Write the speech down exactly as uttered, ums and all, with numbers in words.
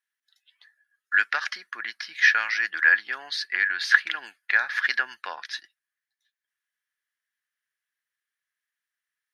Le parti politique chargé de l'alliance est le Sri Lanka Freedom Party.